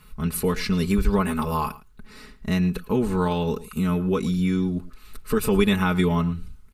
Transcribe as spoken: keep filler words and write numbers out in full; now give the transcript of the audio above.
unfortunately. He was running a lot. And overall, you know, what you... First of all, we didn't have you on